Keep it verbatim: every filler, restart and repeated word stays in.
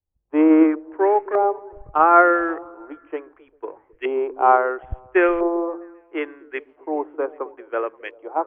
The programs are reaching people. They are still in the process of development. You have